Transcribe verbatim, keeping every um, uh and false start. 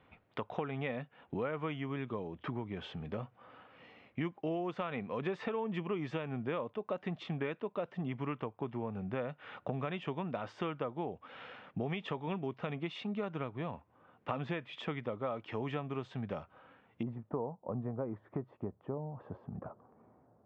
The Calling의 Wherever You Will Go 두 곡이었습니다. 육오오사 님, 어제 새로운 집으로 이사했는데요. 똑같은 침대에 똑같은 이불을 덮고 누웠는데 공간이 조금 낯설다고 몸이 적응을 못하는 게 신기하더라고요. 밤새 뒤척이다가 겨우 잠들었습니다. 이 집도 언젠가 익숙해지겠죠? 하셨습니다.